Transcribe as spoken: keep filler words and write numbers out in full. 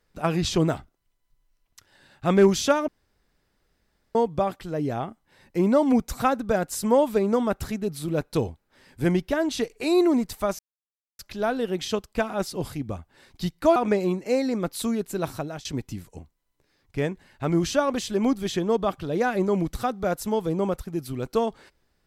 הראשונה. המאושר בר כליה אינו מותחד בעצמו ואינו מתחיד את זולתו, ומכאן שאינו נתפס כלל לרגשות כעס או חיבה, כי כל מעין אלה מצוי אצל החלש מטבעו. כן? המאושר בשלמות ושאינו בר כליה אינו מותחד בעצמו ואינו מתחיד את זולתו,